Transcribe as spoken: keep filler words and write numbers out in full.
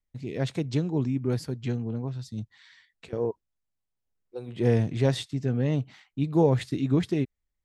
que- acho que é Django Livre, ou é só Django, um negócio assim, que é o, é, já assisti também e gosto, e gostei.